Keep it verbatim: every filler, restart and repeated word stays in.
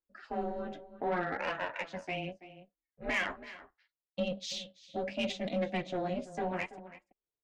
code, or uh, I should say map each location individually. So when I